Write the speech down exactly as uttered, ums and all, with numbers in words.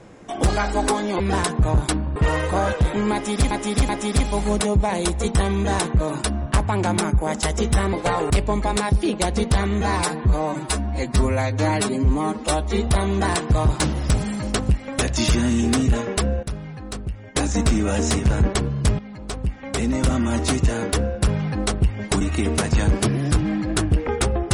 Oka coño maco. Matiri matiri matiri poco do bai titambako. Apanga makwa cha titamgao. E pompa mafiga titambako. E gula gali moto titambako. Tatisha imira. Tazikiwa siva. Eneva machita. Wiki pacha.